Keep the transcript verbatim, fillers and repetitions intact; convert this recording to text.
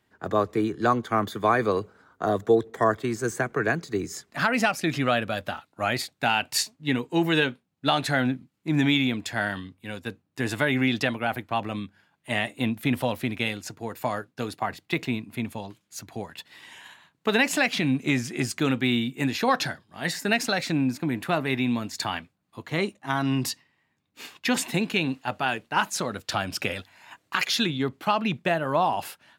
about the long-term survival of both parties as separate entities. Harry's absolutely right about that, right? That, you know, over the long term, in the medium term, you know, that there's a very real demographic problem uh, in Fianna Fáil, Fine Gael support for those parties, particularly in Fianna Fáil support. But the next election is is going to be in the short term, right? The next election is going to be in twelve, eighteen months' time, okay? And just thinking about that sort of timescale, actually, you're probably better off